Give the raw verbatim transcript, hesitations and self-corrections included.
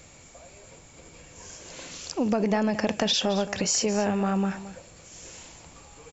у богдана карташова красивая мама.